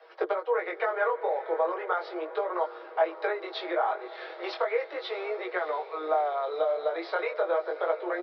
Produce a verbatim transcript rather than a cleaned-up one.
Temperature che cambiano poco, valori massimi intorno ai tredici gradi. Gli spaghetti ci indicano la, la, la risalita della temperatura